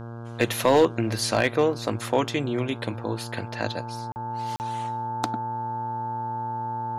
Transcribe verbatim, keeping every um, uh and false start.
It followed in the cycle some forty newly composed cantatas.